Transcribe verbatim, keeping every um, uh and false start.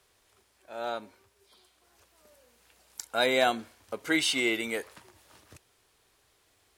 Um, I am appreciating it